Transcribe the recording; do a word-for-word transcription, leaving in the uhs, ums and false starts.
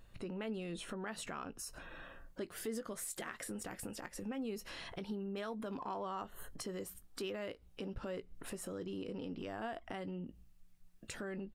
menus from restaurants, like physical stacks and stacks and stacks of menus, and he mailed them all off to this data input facility in India and turned